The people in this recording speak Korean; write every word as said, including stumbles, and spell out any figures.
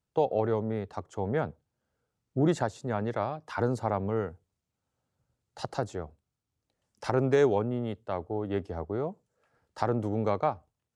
또 어려움이 닥쳐오면 우리 자신이 아니라 다른 사람을 탓하지요. 다른 데에 원인이 있다고 얘기하고요. 다른 누군가가